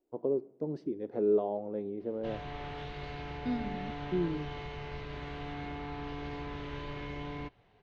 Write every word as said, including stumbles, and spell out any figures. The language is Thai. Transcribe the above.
เขาก็ต้องฉีดในแผ่นรองอะไรอย่างงี้ใช่ไหมอืมอืม